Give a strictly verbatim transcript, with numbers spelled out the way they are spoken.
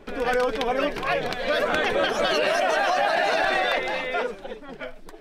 Allez, retour, allez, retour.